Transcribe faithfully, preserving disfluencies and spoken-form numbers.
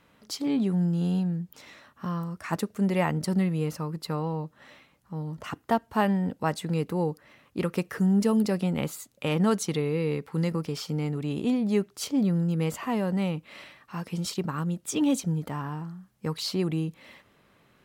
칠육 님, 아, 가족분들의 안전을 위해서, 그죠? 어, 답답한 와중에도 이렇게 긍정적인 에스, 에너지를 보내고 계시는 우리 일육칠육 님의 사연에 아, 괜시리 마음이 찡해집니다. 역시 우리